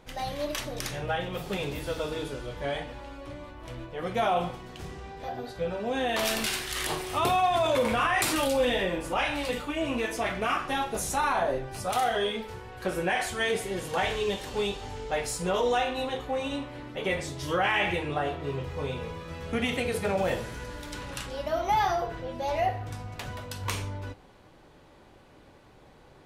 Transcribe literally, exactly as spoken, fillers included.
Lightning McQueen. And Lightning McQueen. These are the losers, okay? Here we go. Uh-oh. Who's gonna win? Oh, Nigel wins. Lightning McQueen gets like knocked out the side. Sorry, because the next race is Lightning McQueen, like Snow Lightning McQueen against Dragon Lightning McQueen. Who do you think is gonna win? You don't know. We better.